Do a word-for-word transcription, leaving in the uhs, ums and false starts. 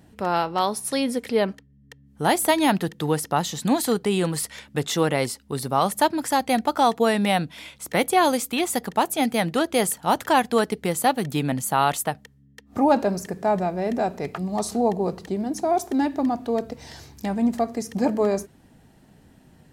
pa valsts līdzekļiem. Lai saņemtu tos pašus nosūtījumus, bet šoreiz uz valsts apmaksātiem pakalpojumiem, speciālisti iesaka pacientiem doties atkārtoti pie sava ģimenes ārsta. Protams, ka tādā veidā tiek noslogoti ģimenes ārsti nepamatoti, jo viņi faktiski darbojas